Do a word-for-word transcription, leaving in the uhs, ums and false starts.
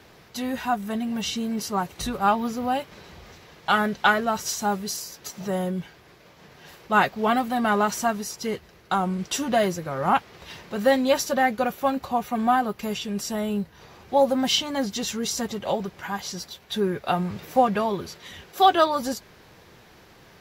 do have vending machines like two hours away, and I last serviced them, like one of them I last serviced it um, two days ago, right? But then yesterday I got a phone call from my location saying, well, the machine has just resetted all the prices to um, four dollars. four dollars is